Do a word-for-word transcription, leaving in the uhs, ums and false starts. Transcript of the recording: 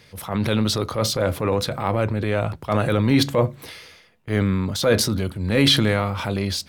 fremme plantebaseret kost, så jeg får lov til at arbejde med det, jeg brænder allermest for. Øhm, og så er jeg tidligere gymnasielærer, har læst